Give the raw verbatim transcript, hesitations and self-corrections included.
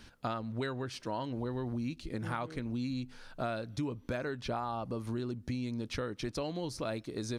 um, where we're strong, where we're weak, and mm-hmm. how can we uh, do a better job of really being the church. It's almost like as if